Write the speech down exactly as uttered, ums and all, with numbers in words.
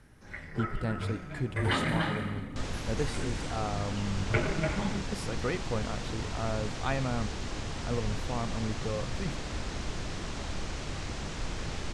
he potentially could be smarter than me. Now this is um, this is a great point actually, as I am a I live on a farm and we've got three